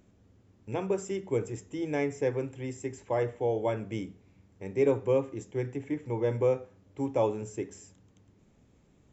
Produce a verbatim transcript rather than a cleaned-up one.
number sequence is T nine seven three six five four one B and date of birth is twenty fifth November two thousand six